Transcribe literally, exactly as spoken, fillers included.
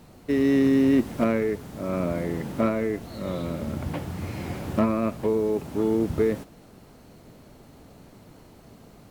ai ai ai a ho pu pe